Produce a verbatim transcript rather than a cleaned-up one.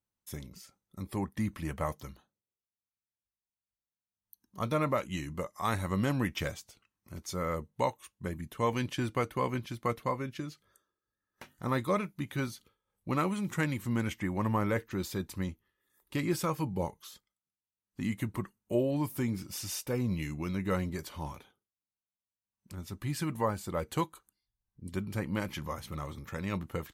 things and thought deeply about them. I don't know about you, but I have a memory chest. It's a box, maybe twelve inches by twelve inches by twelve inches. And I got it because when I was in training for ministry, one of my lecturers said to me, get yourself a box that you can put all the things that sustain you when the going gets hard. And it's a piece of advice that I took. It didn't take much advice when I was in training, I'll be perfectly